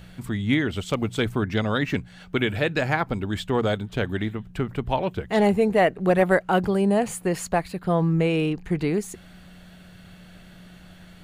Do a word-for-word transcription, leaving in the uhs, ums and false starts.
for years, or some would say for a generation, but it had to happen to restore that integrity to, to, to politics. And I think that whatever ugliness this spectacle may produce,